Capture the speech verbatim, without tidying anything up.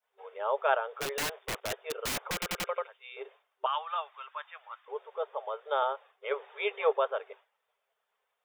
गुन्यांवकारांकडल्यान स्वताची राखण करपा खातीर पावलां उखलपाचें म्हत्व तुका समजना हें वीट येवपा सारकें.